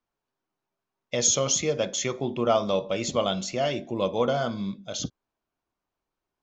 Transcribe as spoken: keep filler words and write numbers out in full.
És sòcia d'Acció Cultural del País Valencià i col·labora amb Escola.